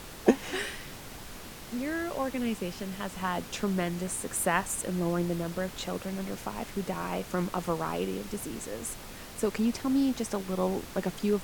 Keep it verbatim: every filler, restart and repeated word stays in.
Your organization has had tremendous success in lowering the number of children under five who die from a variety of diseases. So can you tell me just a little, like a few of